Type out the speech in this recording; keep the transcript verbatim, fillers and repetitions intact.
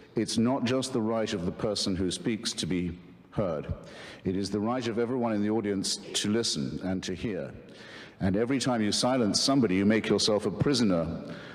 It's not just the right of the person who speaks to be heard. It is the right of everyone in the audience to listen and to hear. And every time you silence somebody, you make yourself a prisoner